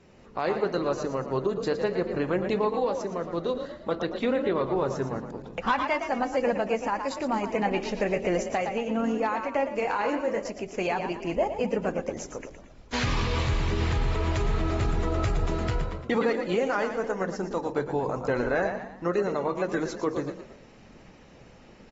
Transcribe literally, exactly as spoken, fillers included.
ಆಯುರ್ವೇದದಲ್ಲಿ ವಾಸಿ ಮಾಡಬಹುದು, ಜೊತೆಗೆ ಪ್ರಿವೆಂಟಿವ್ ಆಗು ವಾಸಿ ಮಾಡಬಹುದು ಮತ್ತೆ ಕ್ಯೂರೇಟಿವ್ ಆಗು ವಾಸಿ ಮಾಡಬಹುದು. ಹಾರ್ಟ್ ಅಟ್ಯಾಕ್ ಸಮಸ್ಯೆಗಳ ಬಗ್ಗೆ ಸಾಕಷ್ಟು ಮಾಹಿತಿನ ವೀಕ್ಷಕರಿಗೆ ತಿಳಿಸ್ತಾ ಇದ್ವಿ. ಇನ್ನು ಈ ಹಾರ್ಟ್ ಅಟ್ಯಾಕ್ಗೆ ಆಯುರ್ವೇದ ಚಿಕಿತ್ಸೆ ಯಾವ ರೀತಿ ಇದೆ ಇದ್ರ ಬಗ್ಗೆ ತಿಳಿಸ್ಕೊಡಿ. ಇವಾಗ ಏನ್ ಆಯುರ್ವೇದ ಮೆಡಿಸಿನ್ ತಗೋಬೇಕು ಅಂತ ಹೇಳಿದ್ರೆ ನೋಡಿ, ನಾನು ಅವಾಗ್ಲೇ ತಿಳಿಸ್ಕೊಟ್ಟಿದ್ದೀನಿ.